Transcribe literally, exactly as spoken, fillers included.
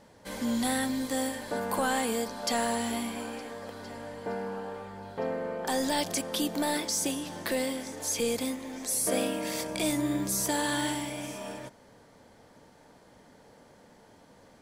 And I'm the quiet type. I like to keep my secrets hidden safe inside.